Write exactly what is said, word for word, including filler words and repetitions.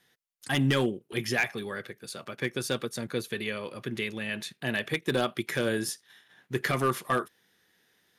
I know exactly where I picked this up. I picked this up at Suncoast Video up in Dadeland, and I picked it up because the cover art